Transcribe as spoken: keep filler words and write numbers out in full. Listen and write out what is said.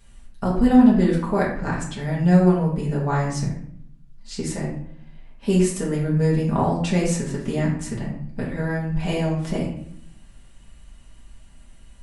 "I'll put on a bit of court plaster and no one will be the wiser," she said, hastily removing all traces of the accident but her own pale face.